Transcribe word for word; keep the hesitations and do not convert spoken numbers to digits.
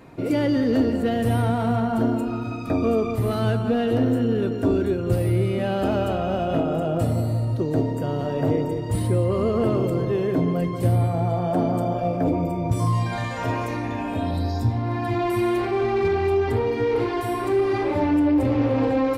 चल जरा ओ पागल पुरवैया, तू काहे शोर मचाए।